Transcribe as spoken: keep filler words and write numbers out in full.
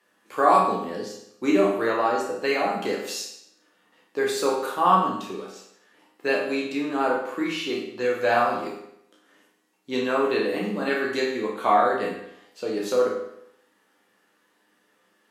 Problem is, we don't realize that they are gifts. They're so common to us that we do not appreciate their value. You know, did anyone ever give you a card and so you sort of